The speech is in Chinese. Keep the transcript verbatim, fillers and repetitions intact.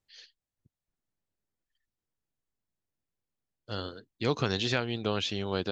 嗯，有可能这项运动是因为在